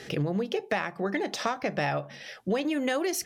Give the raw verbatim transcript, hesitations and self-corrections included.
And when we get back, we're going to talk about when you notice